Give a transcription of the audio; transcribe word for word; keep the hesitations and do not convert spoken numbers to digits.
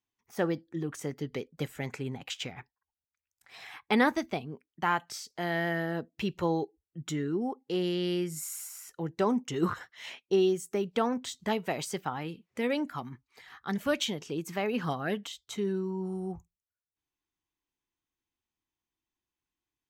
So it looks a little bit differently next year. Another thing that uh, people do is, or don't do, is they don't diversify their income. Unfortunately, it's very hard to